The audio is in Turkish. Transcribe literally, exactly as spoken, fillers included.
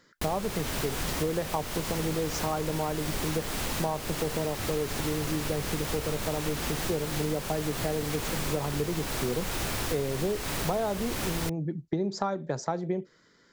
daha da teşvik ettik. Böyle hafta sonu böyle sahile mahalle gittiğimde mağazı fotoğrafları, işte denizi yüzden kirli fotoğraf falan böyle çekiyorum. Bunu yapay zekayla de çok güzel hallere getiriyorum. Ee, ve bayağı bir benim sahip, yani sadece benim